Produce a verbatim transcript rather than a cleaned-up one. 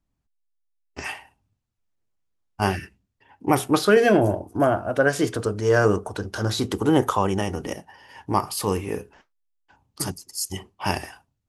はい。まあ、まあ、それでも、まあ、新しい人と出会うことに楽しいってことには変わりないので、まあ、そういう感じですね。はい。